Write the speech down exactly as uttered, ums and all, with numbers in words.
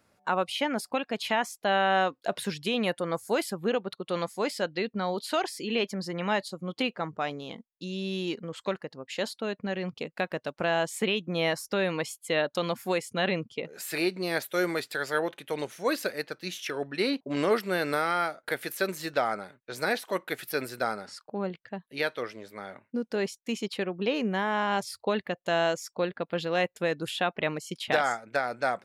А вообще, насколько часто обсуждение tone of voice, выработку tone of voice отдают на аутсорс или этим занимаются внутри компании? И ну, сколько это вообще стоит на рынке? Как это про средняя стоимость tone of voice на рынке? Средняя стоимость разработки tone of voice — это тысяча рублей, умноженная на коэффициент Зидана. Знаешь, сколько коэффициент Зидана? Сколько? Я тоже не знаю. Ну, то есть тысяча рублей на сколько-то, сколько пожелает твоя душа прямо сейчас. Да, да, да.